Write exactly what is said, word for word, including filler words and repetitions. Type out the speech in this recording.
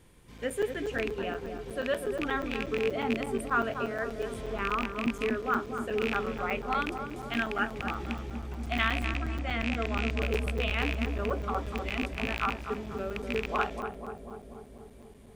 This is the trachea. So this is whenever you breathe in, this is how the air gets down into your lungs. So we have a right lung and a left lung. And as you breathe in, the lungs will expand and fill with oxygen, and the oxygen will go into your blood.